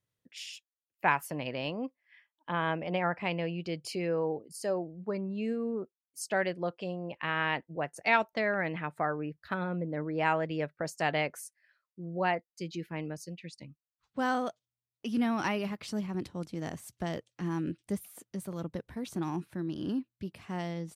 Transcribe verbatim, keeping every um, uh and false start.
fascinating. Um, and Erica, I know you did too. So when you started looking at what's out there and how far we've come and the reality of prosthetics, what did you find most interesting? Well, you know, I actually haven't told you this, but um, this is a little bit personal for me because